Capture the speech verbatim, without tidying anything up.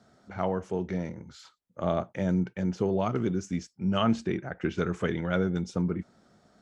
powerful gangs. Uh, and, and so a lot of it is these non-state actors that are fighting rather than somebody